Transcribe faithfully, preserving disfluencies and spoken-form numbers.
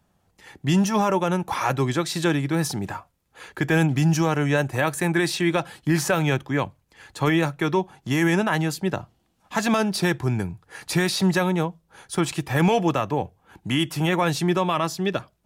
민주화로 가는 과도기적 시절이기도 했습니다. 그때는 민주화를 위한 대학생들의 시위가 일상이었고요. 저희 학교도 예외는 아니었습니다. 하지만 제 본능, 제 심장은요, 솔직히 데모보다도 미팅에 관심이 더 많았습니다.